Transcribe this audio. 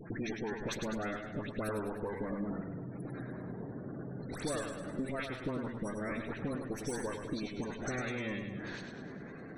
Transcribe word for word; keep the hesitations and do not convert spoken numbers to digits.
people perform a spiral for one another. So, we have performance one, right? Performance before what we want to tie in